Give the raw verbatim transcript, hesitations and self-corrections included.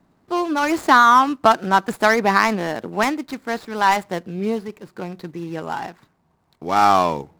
People know your sound, but not the story behind it. When did you first realize that music is going to be your life? Wow.